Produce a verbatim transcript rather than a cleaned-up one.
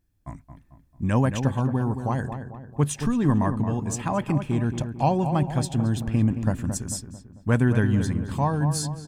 No extra hardware required. What's truly remarkable is how I can cater to all of my customers' payment preferences, whether they're using cards,